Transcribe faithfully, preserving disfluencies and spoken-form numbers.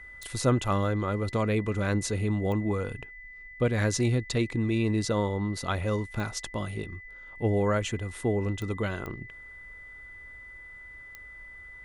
For some time I was not able to answer him one word, but as he had taken me in his arms I held fast by him, or I should have fallen to the ground.